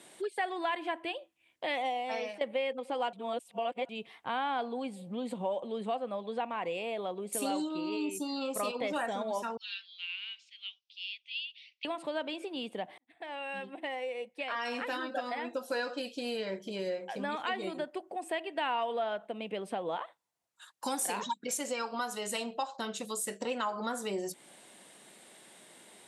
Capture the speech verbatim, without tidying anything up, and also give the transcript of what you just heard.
Os celulares já tem? É, é. Você vê no celular de umas bolas de ah, luz, luz, ro luz rosa, não, luz amarela, luz sei sim, lá o quê, sim, proteção, ó, lá, sei lá o quê, tem, tem umas coisas bem sinistras. que é, ah, então, ajuda, então, né? então foi eu que, que, que, que não, me ajuda, tu consegue dar aula também pelo celular? Consigo, tá? Já precisei algumas vezes, é importante você treinar algumas vezes.